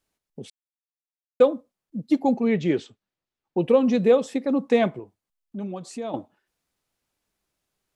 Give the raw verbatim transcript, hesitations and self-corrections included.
Então, o que concluir disso? O trono de Deus fica no templo, no Monte Sião.